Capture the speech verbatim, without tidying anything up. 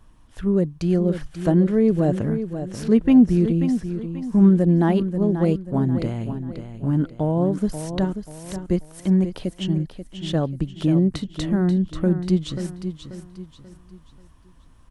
Through a deal of thundery weather, sleeping beauties, whom the night will wake one day, when all the stuffed spits in the kitchen shall begin to turn prodigious.